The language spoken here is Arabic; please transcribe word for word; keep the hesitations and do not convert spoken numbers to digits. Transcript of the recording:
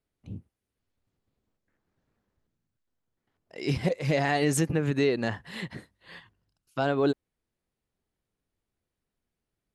يعني زيتنا في دقيقنا. فانا بقول